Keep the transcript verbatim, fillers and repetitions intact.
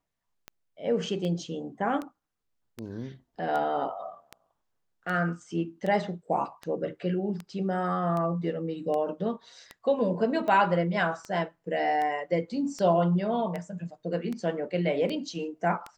è uscita incinta, mm. uh, anzi tre su quattro, perché l'ultima, oddio non mi ricordo. Comunque mio padre mi ha sempre detto in sogno, mi ha sempre fatto capire in sogno che lei era incinta